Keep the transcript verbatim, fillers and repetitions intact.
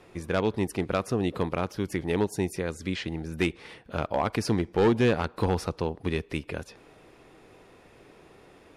zdravotníckym pracovníkom pracujúcich v nemocniciach zvýšením mzdy. O aké sumy pôjde a koho sa to bude týkať?